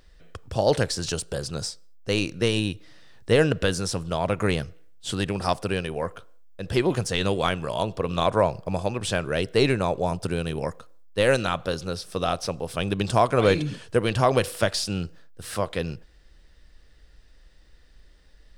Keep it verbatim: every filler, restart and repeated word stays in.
Politics is just business. They, they, they're in the business of not agreeing, so they don't have to do any work. And people can say, no, I'm wrong, but I'm not wrong. I'm one hundred percent right. They do not want to do any work. They're in that business for that simple thing. They've been talking about, they've been talking about fixing the fucking